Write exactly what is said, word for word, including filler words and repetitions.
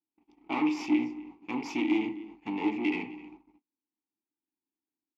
R C, M C E, and A V A.